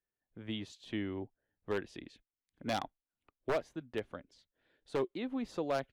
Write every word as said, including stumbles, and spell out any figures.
these two vertices. Now, what's the difference? So if we select